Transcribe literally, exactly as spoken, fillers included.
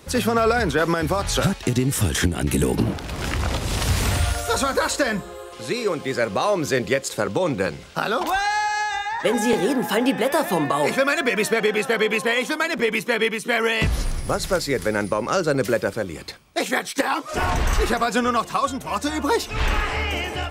Sich von allein, Sie haben mein Wort, Sir. Hat er den Falschen angelogen? Was war das denn? Sie und dieser Baum sind jetzt verbunden. Hallo? Wenn Sie reden, fallen die Blätter vom Baum. Ich will meine Babys, mehr Babys, mehr Babys, mehr. Ich will meine Babys, mehr Babys, mehr Ribs. Was passiert, wenn ein Baum all seine Blätter verliert? Ich werde sterben. Ich habe also nur noch tausend Worte übrig?